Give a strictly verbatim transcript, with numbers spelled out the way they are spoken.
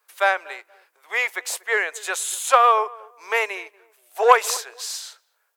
Family, we've experienced just so many voices